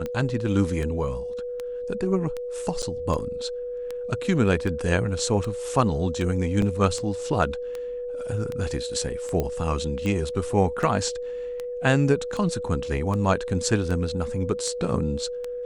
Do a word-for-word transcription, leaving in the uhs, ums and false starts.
an antediluvian world, that they were fossil bones, accumulated there in a sort of funnel during the universal flood, uh, that is to say four thousand years before Christ, and that consequently one might consider them as nothing but stones,